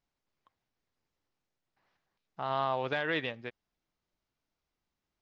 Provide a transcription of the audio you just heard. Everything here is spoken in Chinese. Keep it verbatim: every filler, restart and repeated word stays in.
啊，我在瑞典这。